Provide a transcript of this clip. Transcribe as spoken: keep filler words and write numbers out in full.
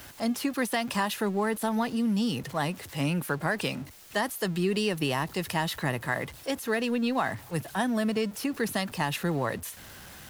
And two percent cash rewards on what you need, like paying for parking. That's the beauty of the Active Cash credit card. It's ready when you are, with unlimited two percent cash rewards.